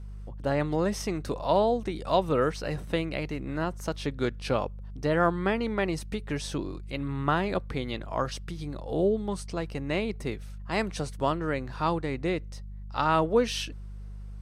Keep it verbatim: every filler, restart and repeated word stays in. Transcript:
that I am listening to all the others, I think I did not such a good job. There are many many speakers who, in my opinion, are speaking almost like a native. I am just wondering how they did. I wish